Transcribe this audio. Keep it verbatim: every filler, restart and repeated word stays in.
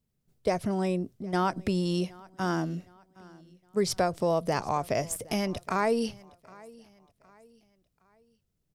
definitely not be um, respectful of that office. And I